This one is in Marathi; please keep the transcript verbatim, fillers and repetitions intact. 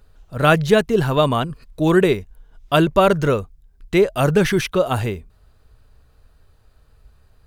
राज्यातील हवामान कोरडे अल्पार्द्र ते अर्धशुष्क आहे.